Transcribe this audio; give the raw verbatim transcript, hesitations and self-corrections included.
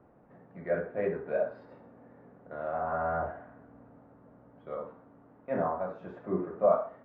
You got to pay the best. Uh, so, you know, that's just food for thought.